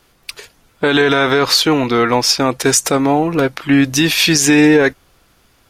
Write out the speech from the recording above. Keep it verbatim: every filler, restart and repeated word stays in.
Elle est la version de l'Ancien Testament la plus diffusée à